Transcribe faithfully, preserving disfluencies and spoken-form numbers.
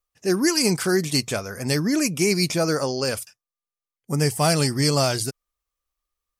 They really encouraged each other, and they really gave each other a lift when they finally realized that